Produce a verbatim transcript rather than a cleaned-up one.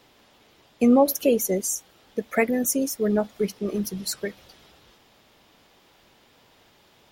In most cases, the pregnancies were not written into the script.